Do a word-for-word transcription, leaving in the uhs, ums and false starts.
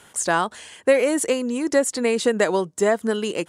Style, there is a new destination that will definitely